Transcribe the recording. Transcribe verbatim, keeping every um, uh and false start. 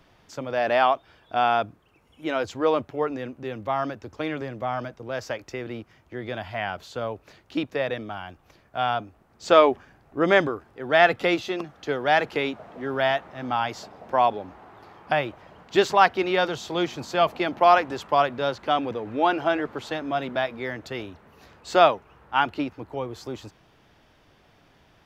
some of that out. Uh, you know, it's real important, the, the environment, the cleaner the environment, the less activity you're going to have. So keep that in mind. Um, so remember, eradication to eradicate your rat and mice problem. Hey, just like any other Solution Self-Chem product, this product does come with a one hundred percent money-back guarantee. So I'm Keith McCoy with Solutions.